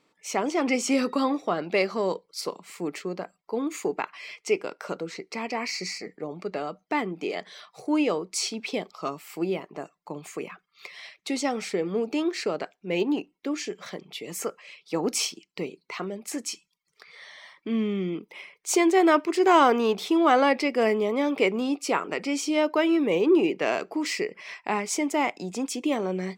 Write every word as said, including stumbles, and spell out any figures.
想想这些光环背后所付出的功夫吧，这个可都是扎扎实实，容不得半点忽悠、欺骗和敷衍的功夫呀。就像水木丁说的，美女都是狠角色，尤其对她们自己。嗯，现在呢，不知道你听完了这个娘娘给你讲的这些关于美女的故事啊、呃，现在已经几点了呢？